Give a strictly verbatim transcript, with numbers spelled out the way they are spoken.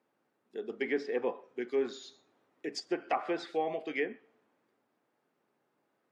the biggest ever, because it's the toughest form of the game.